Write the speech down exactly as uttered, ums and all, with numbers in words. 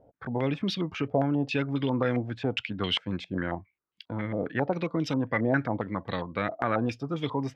Próbowaliśmy sobie przypomnieć, jak wyglądają wycieczki do Oświęcimia. E, Ja tak do końca nie pamiętam tak naprawdę, ale niestety wychodzę z